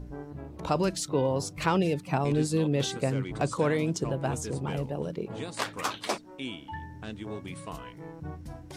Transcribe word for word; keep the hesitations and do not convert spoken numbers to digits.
public schools, County of Kalamazoo, Michigan, according to the best of my ability. Just press E and you will be fine.